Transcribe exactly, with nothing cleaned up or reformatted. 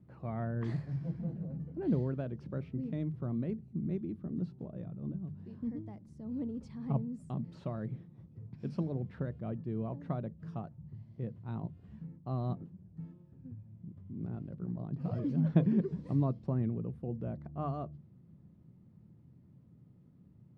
card. I don't know where that expression We've came from. Maybe maybe from this play. I don't know. We've heard that so many times. I'm, I'm sorry. It's a little trick I do. I'll try to cut it out. Uh, nah, never mind. I, I'm not playing with a full deck. Uh,